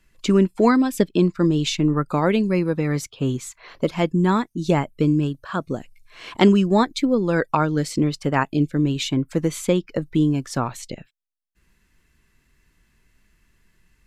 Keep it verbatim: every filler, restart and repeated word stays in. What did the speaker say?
to inform us of information regarding Ray Rivera's case that had not yet been made public, and we want to alert our listeners to that information for the sake of being exhaustive.